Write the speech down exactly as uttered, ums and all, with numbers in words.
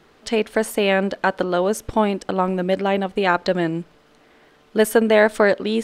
Rotate for sand at the lowest point along the midline of the abdomen. Listen there for at least